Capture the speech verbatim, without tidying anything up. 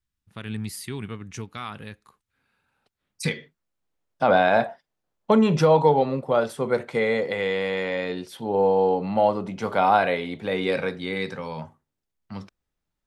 fare le missioni, proprio giocare, ecco. Sì, vabbè, ogni gioco comunque ha il suo perché e il suo modo di giocare, i player dietro.